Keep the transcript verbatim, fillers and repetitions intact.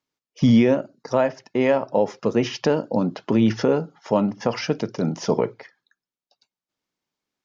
Hier greift er auf Berichte und Briefe von Verschütteten zurück.